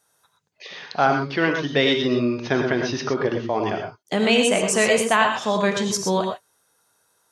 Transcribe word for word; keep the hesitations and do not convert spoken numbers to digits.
I'm currently based in San Francisco, California. Amazing. So is that Holberton School